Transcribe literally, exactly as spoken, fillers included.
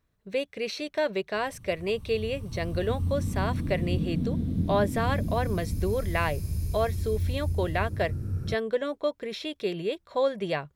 वे कृषि का विकास करने के लिए जंगलों को साफ़ करने हेतु औज़ार और मज़दूर लाए और सूफ़ियों को लाकर जंगलों को कृषि के लिए खोल दिया।